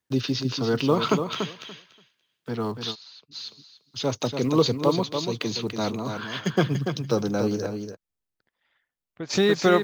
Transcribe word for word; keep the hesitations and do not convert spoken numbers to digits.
Difícil saberlo, pero, pues, o sea, hasta que no lo sepamos, pues hay que disfrutar, ¿no? De la vida. Pues sí, pero